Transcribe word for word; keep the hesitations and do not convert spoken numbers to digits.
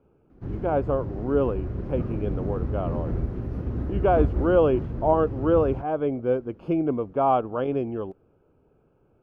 You guys aren't really taking in the Word of God, are you? You guys really aren't really having the, the kingdom of God reign in your life.